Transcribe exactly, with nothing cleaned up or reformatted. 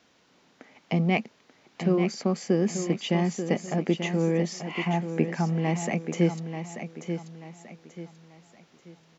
Anecdotal sources suggest that arbitrators have become less active.